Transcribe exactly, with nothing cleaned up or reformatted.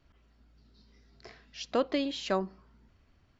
что то еще